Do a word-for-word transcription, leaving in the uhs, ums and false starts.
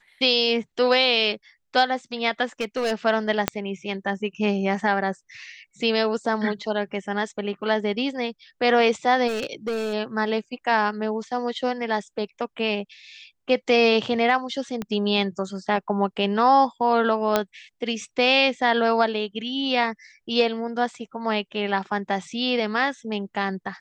Sí, tuve, todas las piñatas que tuve fueron de la Cenicienta, así que ya sabrás, sí me gusta mucho lo que son las películas de Disney, pero esta de, de Maléfica me gusta mucho en el aspecto que que te genera muchos sentimientos, o sea, como que enojo, luego tristeza, luego alegría y el mundo así como de que la fantasía y demás me encanta.